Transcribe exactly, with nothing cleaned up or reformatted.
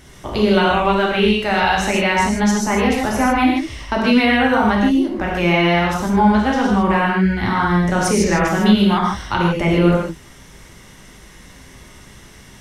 i la roba d'abric que seguirà sent necessària, especialment a primera hora del matí, perquè els termòmetres es mouran entre els sis graus de mínima a l'interior.